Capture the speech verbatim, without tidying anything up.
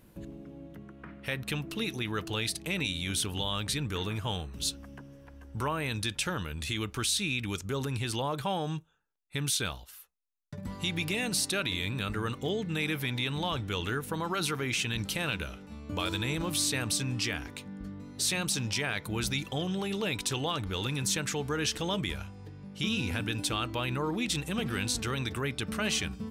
had completely replaced any use of logs in building homes. Brian determined he would proceed with building his log home himself. He began studying under an old native Indian log builder from a reservation in Canada by the name of Samson Jack. Samson Jack was the only link to log building in central British Columbia. He had been taught by Norwegian immigrants during the Great Depression